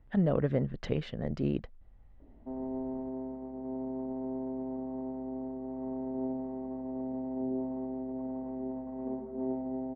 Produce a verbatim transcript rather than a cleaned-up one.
A note of invitation, indeed.